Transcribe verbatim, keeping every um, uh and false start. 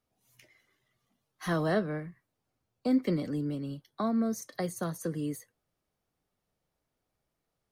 However, infinitely many almost isosceles